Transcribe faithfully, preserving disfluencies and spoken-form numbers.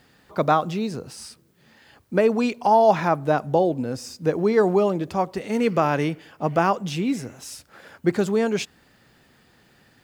about Jesus. May we all have that boldness that we are willing to talk to anybody about Jesus because we understand